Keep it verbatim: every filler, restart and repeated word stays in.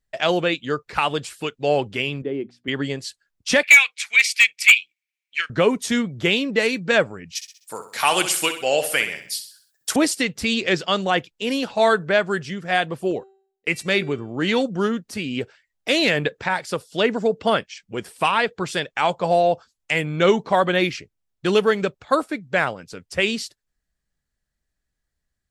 Elevate your college football game day experience. Check out Twisted Tea, your go-to game day beverage for college football fans. Twisted Tea is unlike any hard beverage you've had before. It's made with real brewed tea and packs a flavorful punch with five percent alcohol and no carbonation, delivering the perfect balance of taste